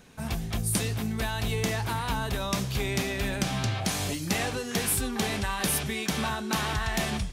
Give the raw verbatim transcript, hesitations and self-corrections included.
Sitting round, yeah, I don't care. They never listen when I speak my mind.